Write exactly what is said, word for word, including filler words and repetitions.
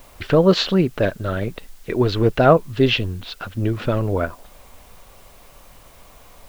He fell asleep that night. It was without visions of new found wealth.